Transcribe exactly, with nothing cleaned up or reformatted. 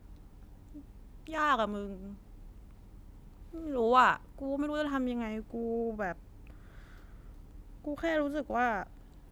ยากอะมึงไม่รู้อะกูไม่รู้จะทำยังไงกูแบบกูแค่รู้สึกว่า